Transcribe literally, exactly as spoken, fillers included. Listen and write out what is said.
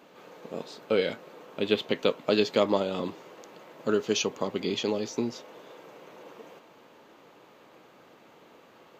What else? Oh yeah, I just picked up, I just got my um, artificial propagation license.